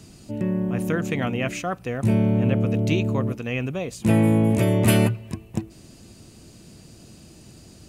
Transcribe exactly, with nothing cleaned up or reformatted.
My third finger on the F sharp there, end up with a D chord with an A in the bass.